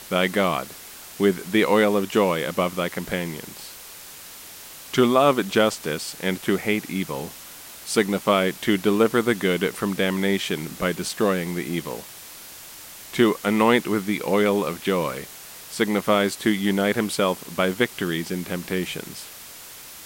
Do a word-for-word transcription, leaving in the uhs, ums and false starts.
thy God, with the oil of joy above thy companions. To love justice and to hate evil signify to deliver the good from damnation by destroying the evil. To anoint with the oil of joy signifies to unite himself by victories in temptations.